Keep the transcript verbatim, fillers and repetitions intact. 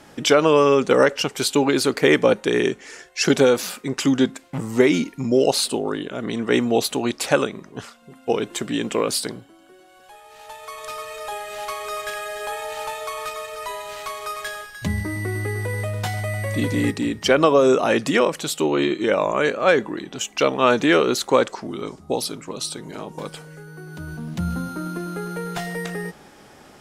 the general direction of the story is okay, but they should have included way more story. I mean, way more storytelling for it to be interesting. The, the, the general idea of the story, yeah, I, I agree. The general idea is quite cool. It was interesting, yeah, but...